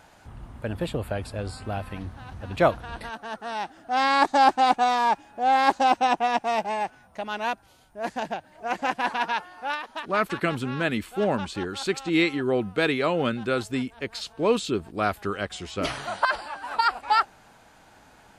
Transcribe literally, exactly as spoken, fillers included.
beneficial effects as laughing at a joke. Come on up. Laughter comes in many forms here. sixty-eight-year-old Betty Owen does the explosive laughter exercise.